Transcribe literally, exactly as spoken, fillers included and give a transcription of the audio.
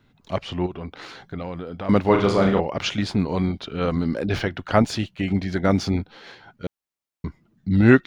Absolut und genau, d damit wollte ich das eigentlich auch abschließen und, ähm, im Endeffekt, du kannst dich gegen diese ganzen, äh,